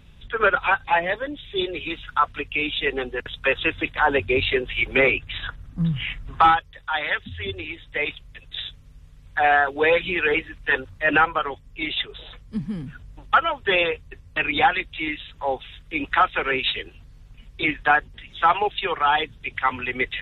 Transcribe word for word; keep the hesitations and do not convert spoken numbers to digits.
I, I haven't seen his application and the specific allegations he makes, mm. but I have seen his statements uh, where he raises an, a number of issues. Mm-hmm. One of the, the realities of incarceration is that some of your rights become limited.